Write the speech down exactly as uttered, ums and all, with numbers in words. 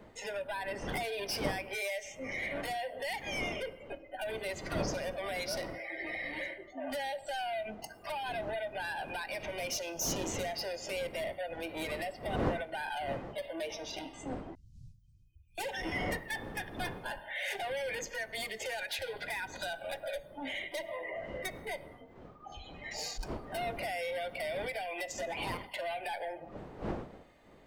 to everybody's age here, I guess. That, that I mean, it's personal information. That's um, part of one of my, my information sheets here. I should have said that from the beginning. That's part of one of my uh, information sheets. I would expect for you to tell the truth, Pastor. Okay, okay. Well, we don't necessarily have to. I'm not going to